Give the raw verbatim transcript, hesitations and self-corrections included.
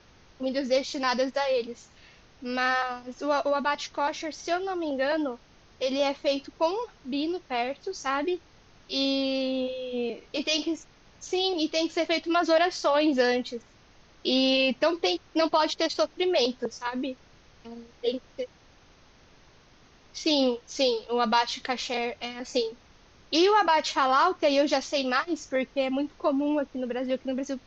comidas destinadas a eles. Mas o, o abate kosher, se eu não me engano, ele é feito com bino perto, sabe? E, e tem que sim, e tem que ser feito umas orações antes. E então tem, não pode ter sofrimento, sabe? Tem que ter... Sim, sim, o abate kasher é assim. E o abate halal, que aí eu já sei mais, porque é muito comum aqui no Brasil. Aqui no Brasil